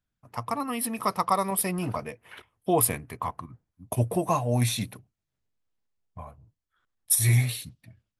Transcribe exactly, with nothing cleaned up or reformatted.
宝の泉か宝の仙人かで、宝泉って書く。ここが美味しいと。あのぜひって。